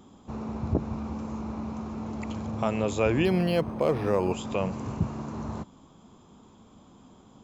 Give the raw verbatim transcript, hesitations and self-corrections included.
а назови мне пожалуйста